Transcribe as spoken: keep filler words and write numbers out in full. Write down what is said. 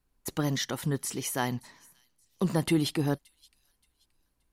Brennstoff nützlich sein. Und natürlich gehört